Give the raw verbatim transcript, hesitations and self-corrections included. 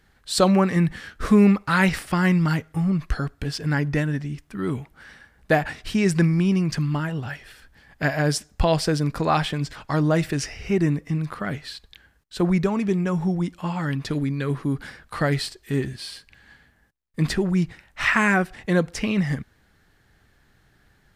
someone in whom I find my own purpose and identity through, that he is the meaning to my life. As Paul says in Colossians, our life is hidden in Christ. So we don't even know who we are until we know who Christ is, until we have and obtain him.